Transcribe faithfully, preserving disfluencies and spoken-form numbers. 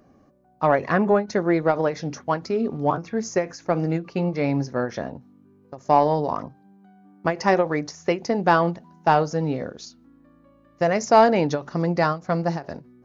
All right, I'm going to read Revelation twenty, one through six from the New King James Version. So follow along. My title reads, Satan Bound Thousand Years. Then I saw an angel coming down from the heaven,